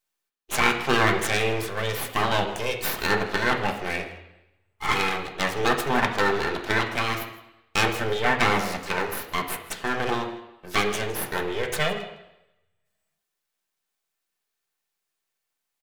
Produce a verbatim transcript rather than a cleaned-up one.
Zac Efron, James, Reese, Stella, Geeks, and Bob with me. And there's much more to come on the podcast, and from your guys' accounts, that's Terminal Vengeance on YouTube.